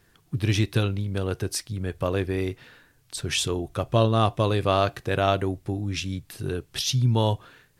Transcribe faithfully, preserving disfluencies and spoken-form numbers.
udržitelnými leteckými palivy, což jsou kapalná paliva, která jdou použít přímo